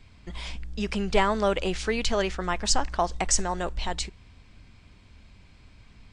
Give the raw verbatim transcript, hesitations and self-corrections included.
You can download a free utility from Microsoft called X M L Notepad two.